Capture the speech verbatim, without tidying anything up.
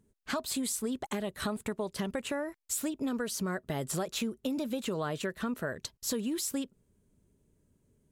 Helps you sleep at a comfortable temperature? Sleep Number smart beds let you individualize your comfort, so you sleep